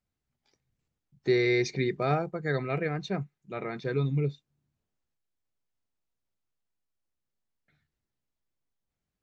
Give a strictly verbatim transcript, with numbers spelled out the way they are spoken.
Te escribí para que hagamos la revancha, la revancha de los números.